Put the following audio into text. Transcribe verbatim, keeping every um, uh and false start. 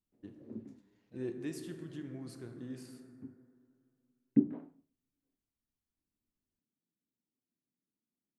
Desse tipo de música, isso.